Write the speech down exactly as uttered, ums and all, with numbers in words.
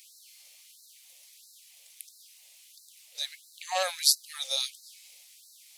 The arms, or the